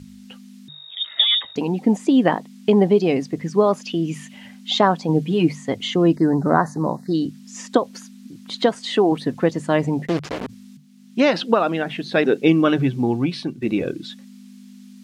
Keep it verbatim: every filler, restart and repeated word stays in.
And you can see that in the videos, because whilst he's shouting abuse at Shoigu and Gerasimov, he stops just short of criticising Putin. Yes, well, I mean, I should say that in one of his more recent videos,